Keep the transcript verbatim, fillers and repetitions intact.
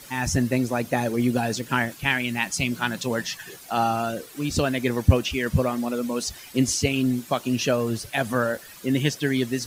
and things like that, where you guys are car- carrying that same kind of torch. Uh, we saw a Negative Approach here put on one of the most insane fucking shows ever in the history of this